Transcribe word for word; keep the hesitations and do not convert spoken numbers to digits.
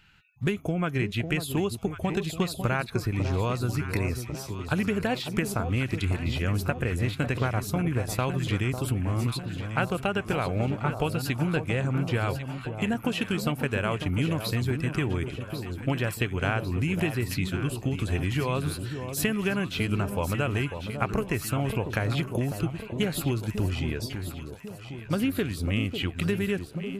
bem como agredir pessoas por conta de suas práticas religiosas e crenças. A liberdade de pensamento e de religião está presente na Declaração Universal dos Direitos Humanos, adotada pela ONU após a Segunda Guerra Mundial, e na Constituição Federal de mil novecentos e oitenta e oito, onde é assegurado o livre exercício dos cultos religiosos, sendo garantido na forma da lei a proteção aos locais de culto e às suas liturgias. Mas, infelizmente, o que deveria